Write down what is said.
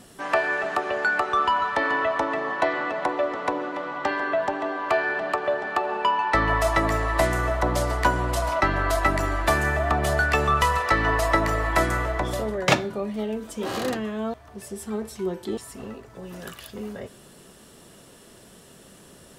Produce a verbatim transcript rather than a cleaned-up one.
Take it out. This is how it's looking. See when you actually like